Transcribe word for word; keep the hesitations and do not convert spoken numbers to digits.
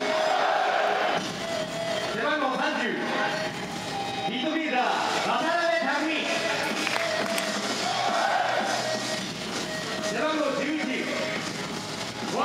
背番号さんじゅう、ミッドフィールダー渡辺拓海。背番号じゅういち。